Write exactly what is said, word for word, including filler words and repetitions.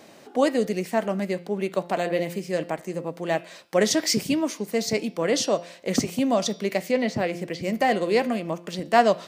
puede utilizar los medios públicos para el beneficio del Partido Popular. Por eso exigimos su cese y por eso exigimos explicaciones a la vicepresidenta del Gobierno y hemos presentado